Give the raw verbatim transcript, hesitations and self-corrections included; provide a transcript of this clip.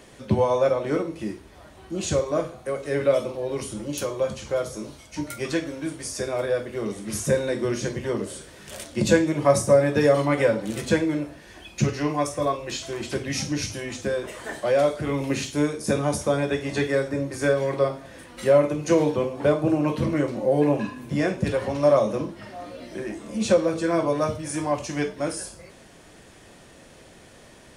Dualar alıyorum ki inşallah evladım olursun, inşallah çıkarsın. Çünkü gece gündüz biz seni arayabiliyoruz, biz seninle görüşebiliyoruz. Geçen gün hastanede yanıma geldin. Geçen gün çocuğum hastalanmıştı, işte düşmüştü, işte ayağı kırılmıştı. Sen hastanede gece geldin, bize orada yardımcı oldun. Ben bunu unutur muyum oğlum diyen telefonlar aldım. Ee, İnşallah Cenab-ı Allah bizi mahcup etmez.